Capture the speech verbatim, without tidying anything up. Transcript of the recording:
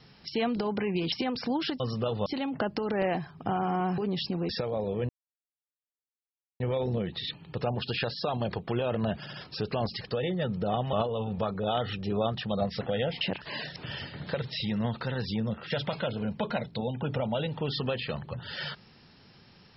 Всем добрый вечер. Всем слушателям, которые а, сегодняшнего... Савалова, вы не волнуйтесь, потому что сейчас самое популярное Светлана стихотворение «Дама, в багаж, диван, чемодан, саквояж». Картину, корзину. Сейчас показываем по картонку и про маленькую собачонку.